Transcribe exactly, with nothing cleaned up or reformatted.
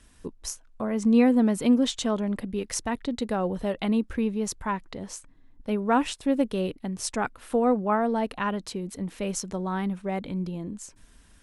oops, or as near them as English children could be expected to go without any previous practice, they rushed through the gate and struck four warlike attitudes in face of the line of Red Indians.